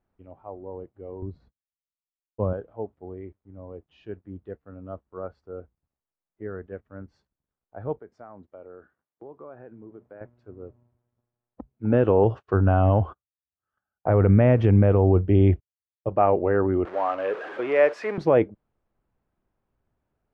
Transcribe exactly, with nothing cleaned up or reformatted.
you know, how low it goes. But hopefully, you know, it should be different enough for us to hear a difference. I hope it sounds better. We'll go ahead and move it back to the middle for now. I would imagine middle would be about where we would want it. But yeah, it seems like